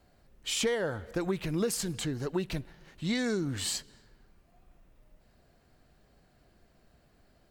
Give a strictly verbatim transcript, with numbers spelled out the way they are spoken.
share, that we can listen to, that we can use.